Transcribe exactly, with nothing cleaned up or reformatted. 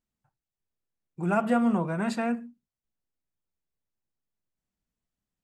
गुलाब जामुन होगा ना शायद।